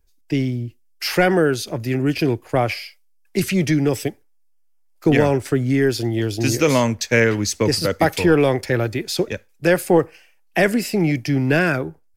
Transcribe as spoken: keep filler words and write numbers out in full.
the tremors of the original crash, if you do nothing, go yeah. on for years and years and this years. This is the long tail we spoke this about before. This is back before. to your long tail idea. So yeah. therefore, everything you do now